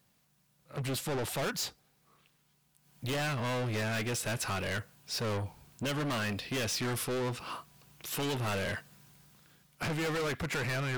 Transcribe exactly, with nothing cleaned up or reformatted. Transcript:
I'm just full of farts? Yeah, oh yeah, I guess that's hot air. So, never mind. Yes, you're full of full of hot air. Have you ever, like, put your hand on your